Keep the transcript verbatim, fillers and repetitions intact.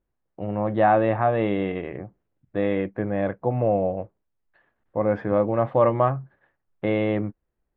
Uno ya deja de, de tener como, por decirlo de alguna forma,